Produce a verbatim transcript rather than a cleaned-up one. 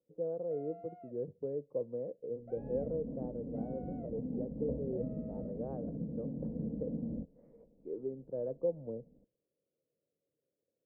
Se va a reír porque yo después de comer, en vez de recargarme, parecía que me descargara, ¿no? Que me entrara como es.